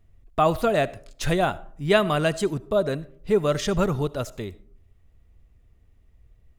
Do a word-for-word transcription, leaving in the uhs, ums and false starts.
पावसाळ्यात छया या मालाचे उत्पादन हे वर्षभर होत असते.